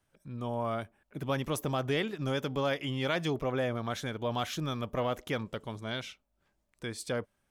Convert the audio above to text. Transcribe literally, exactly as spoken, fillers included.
Но это была не просто модель, но это была и не радиоуправляемая машина, это была машина на проводке на таком, знаешь. То есть у тебя